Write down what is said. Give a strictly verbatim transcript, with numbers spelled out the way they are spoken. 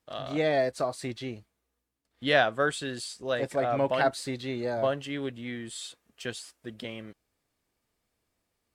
Uh, yeah, it's all C G. Yeah, versus like it's like uh, mocap Bun- C G. Yeah, Bungie would use just the game